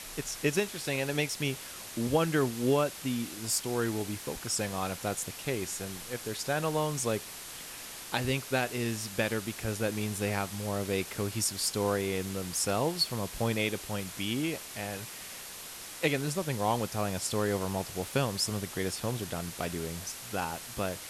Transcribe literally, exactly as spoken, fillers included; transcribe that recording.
it's it's interesting, and it makes me wonder what the, the story will be focusing on if that's the case. And if they're standalones, like, I think that is better because that means they have more of a cohesive story in themselves from a point A to point B. And again, there's nothing wrong with telling a story over multiple films. Some of the greatest films are done by doing that. But